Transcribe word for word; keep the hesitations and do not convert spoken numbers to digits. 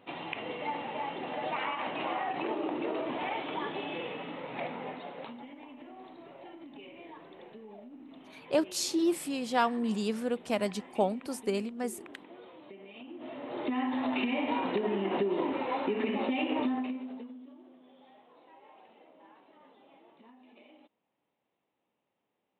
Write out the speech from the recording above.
Eu tive já um livro que era de contos dele, mas